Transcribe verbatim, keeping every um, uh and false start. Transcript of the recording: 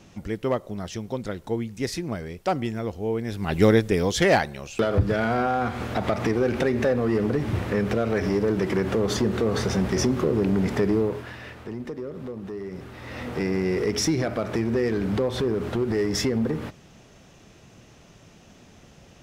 completo de vacunación contra el COVID diecinueve, también a los jóvenes mayores de doce años. Claro, ya a partir del treinta de noviembre entra a regir el decreto ciento sesenta y cinco del Ministerio del Interior, donde eh, exige a partir del doce de diciembre